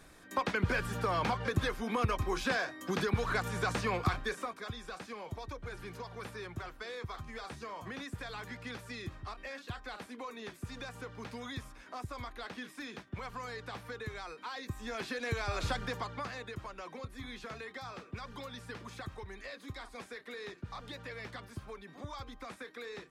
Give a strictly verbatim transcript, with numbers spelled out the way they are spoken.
Pas même perdre du temps, m'a fait dévouement dans projet pour démocratisation et décentralisation. Port-au-Prince vient trois coincés, m'pral faire évacuation. Ministère de l'agriculture, en H avec la Tibonite, si c'est pour touristes, ensemble avec la Kilsi. Moi v'lon état fédéral, Haïti en général, chaque département indépendant, gon dirigeant légal. N'a gon lycée pour chaque commune, éducation c'est clé. A bien terrain cap disponible pour habitants c'est clé.